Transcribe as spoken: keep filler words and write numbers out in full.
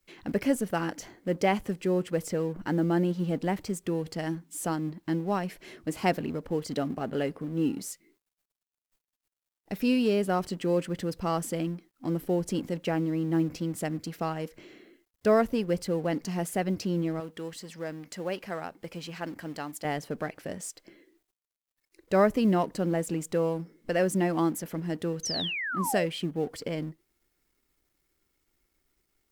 And because of that, the death of George Whittle and the money he had left his daughter, son and wife was heavily reported on by the local news. A few years after George Whittle's passing, on the fourteenth of January nineteen seventy-five, Dorothy Whittle went to her seventeen-year-old daughter's room to wake her up because she hadn't come downstairs for breakfast. Dorothy knocked on Leslie's door, but there was no answer from her daughter, and so she walked in.